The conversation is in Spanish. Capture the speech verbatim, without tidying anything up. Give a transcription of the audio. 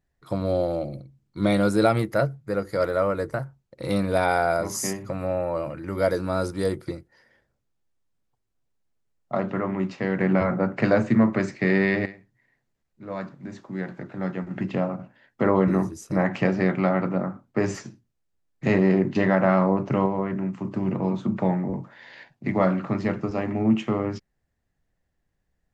como menos de la mitad de lo que vale la boleta en Ok. las como lugares más V I P. Ay, pero muy chévere, la verdad. Qué lástima, pues, que lo hayan descubierto, que lo hayan pillado. Pero Sí, sí, bueno, sí. nada que hacer, la verdad. Pues eh, llegará otro en un futuro, supongo. Igual conciertos hay muchos.